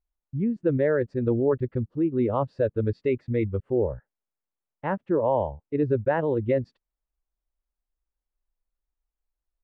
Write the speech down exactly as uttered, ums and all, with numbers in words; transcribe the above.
Use the merits in the war to completely offset the mistakes made before. After all, it is a battle against